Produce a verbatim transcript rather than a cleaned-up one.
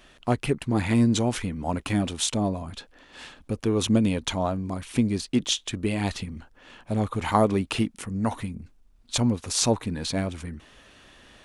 I kept my hands off him on account of Starlight, but there was many a time my fingers itched to be at him, and I could hardly keep from knocking some of the sulkiness out of him.